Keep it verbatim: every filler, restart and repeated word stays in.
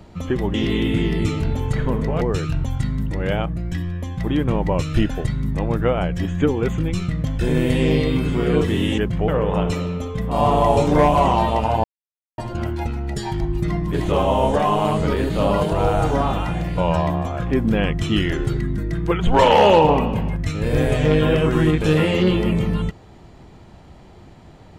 People going forward. Oh yeah? What do you know about people? Oh my god, you still listening? Things will be all wrong. It's all wrong, but it's alright. Aw, isn't that cute? But it's wrong! Everything